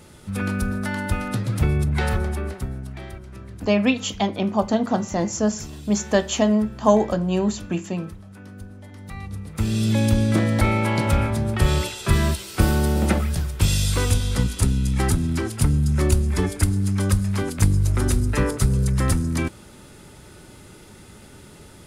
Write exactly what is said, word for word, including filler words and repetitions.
They reached an important consensus, Mister Chen told a news briefing.